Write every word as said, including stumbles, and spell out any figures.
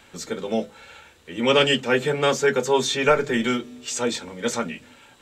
ですけれども、いまだに大変な生活を強いられている被災者の皆さんに